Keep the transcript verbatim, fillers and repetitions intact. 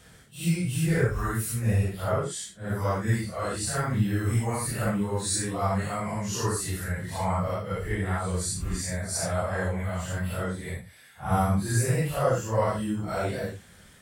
You, you get a brief from the head coach, and like uh, he's coming to you, he wants to come to you, obviously. Like, I mean, I'm, I'm sure it's different every time, but, but Peter Nels obviously put his hand and say, oh, hey, I want to go and train coach again. Um, does the head coach write you a, a